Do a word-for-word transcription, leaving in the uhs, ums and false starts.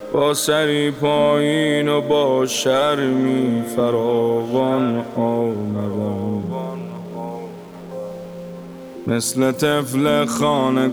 با سری پایین و با شرمی فراوان آمدم، مثل طفل خانه